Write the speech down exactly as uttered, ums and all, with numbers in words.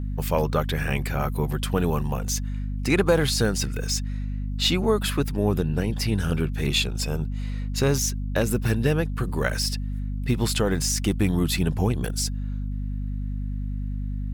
We'll follow Doctor Hancock over twenty-one months to get a better sense of this. She works with more than nineteen hundred patients and says as the pandemic progressed, people started skipping routine appointments.